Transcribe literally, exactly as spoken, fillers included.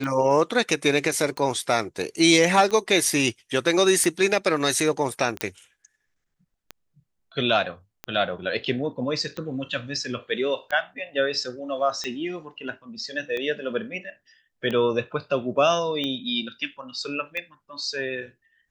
Lo otro es que tiene que ser constante. Y es algo que sí, yo tengo disciplina, pero no he sido constante. Claro, claro, claro. Es que mu- como dices tú, pues muchas veces los periodos cambian y a veces uno va seguido porque las condiciones de vida te lo permiten, pero después está ocupado y, y los tiempos no son los mismos, entonces